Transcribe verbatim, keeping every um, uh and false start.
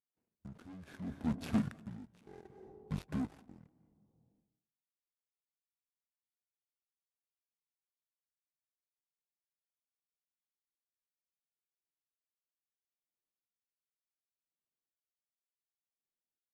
Your particular time is different.